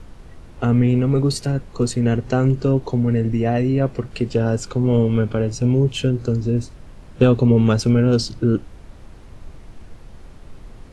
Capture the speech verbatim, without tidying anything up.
A mí no me gusta cocinar tanto como en el día a día porque ya es como me parece mucho, entonces veo como más o menos